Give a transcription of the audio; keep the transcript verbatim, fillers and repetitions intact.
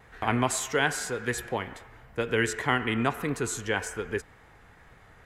I must stress at this point that there is currently nothing to suggest that this